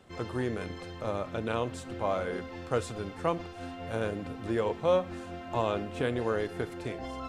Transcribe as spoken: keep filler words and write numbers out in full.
agreement uh, announced by President Trump and Liu He on January fifteenth.